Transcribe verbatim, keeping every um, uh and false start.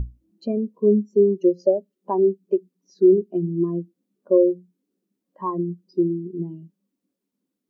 Chen Kun-sing Joseph, Tan Teck Soon, and Michael Tan Kim Nai.